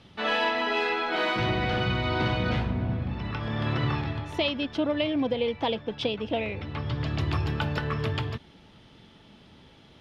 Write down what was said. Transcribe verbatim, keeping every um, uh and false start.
செய்திச் சுருளில் முதலில் தலைப்புச் செய்திகள்.